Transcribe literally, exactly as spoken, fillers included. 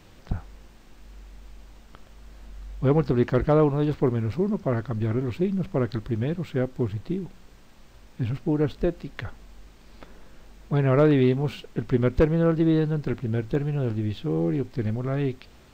Voy a multiplicar cada uno de ellos por menos uno para cambiar los signos, para que el primero sea positivo. Eso es pura estética. Bueno, ahora dividimos el primer término del dividendo entre el primer término del divisor y obtenemos la x.